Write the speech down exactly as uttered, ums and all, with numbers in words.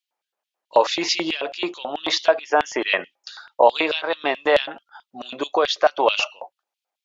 Ofizialki komunistak izan ziren, hogeigarren mendean, munduko estatu asko.